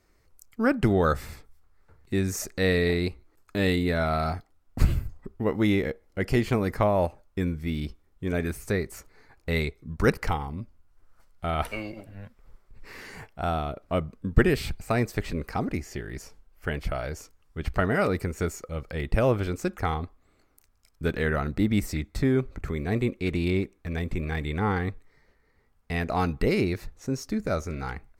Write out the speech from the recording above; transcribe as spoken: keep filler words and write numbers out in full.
Red dwarf is a a uh, what we occasionally call in the United States a Britcom, uh, uh, a British science fiction comedy series franchise, which primarily consists of a television sitcom that aired on B B C Two between nineteen eighty-eight and nineteen ninety-nine, and on Dave since two thousand nine.